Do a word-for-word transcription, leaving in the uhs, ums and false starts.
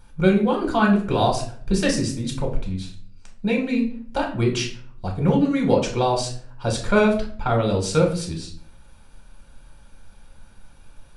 But only one kind of glass possesses these properties, namely that which, like an ordinary watch glass, has curved parallel surfaces.